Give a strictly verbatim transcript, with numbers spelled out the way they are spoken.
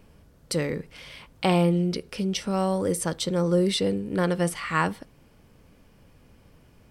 do. And control is such an illusion. None of us have